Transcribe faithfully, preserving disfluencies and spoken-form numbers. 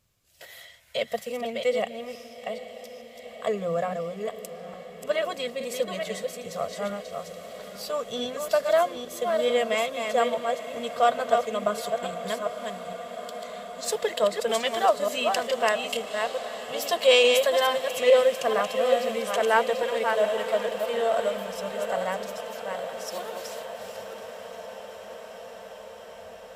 E praticamente cioè, allora volevo dirvi di seguirci su questi social. Su Instagram seguire me, mi chiamo unicorna trattino basso queen. Non so perché ho questo nome, però così, tanto per visto che Instagram me l'ho reinstallato, me l'ho reinstallato e poi non mi ricordo più che avevo il profilo, allora mi sono reinstallato.